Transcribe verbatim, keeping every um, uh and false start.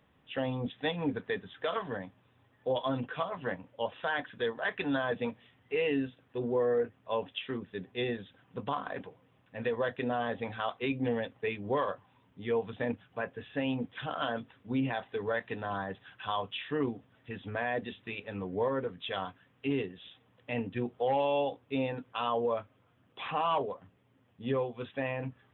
strange things that they're discovering or uncovering or facts that they're recognizing is the word of truth. It is the Bible. And they're recognizing how ignorant they were. You understand? But at the same time, we have to recognize how true His Majesty and the Word of Jah is, and do all in our power, you understand,